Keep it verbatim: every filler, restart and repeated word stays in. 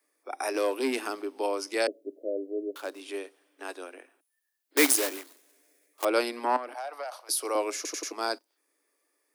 و علاقه‌ای هم به بازگشت به کالبد خدیجه نداره. بگذریم. حالا این مار هر وقت به سراغش اومد